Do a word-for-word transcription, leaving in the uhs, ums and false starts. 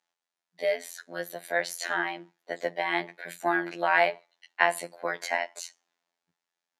This was the first time that the band performed live as a quartet.